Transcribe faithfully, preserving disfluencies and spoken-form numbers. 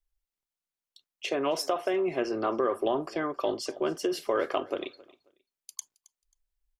Channel stuffing has a number of long-term consequences for a company.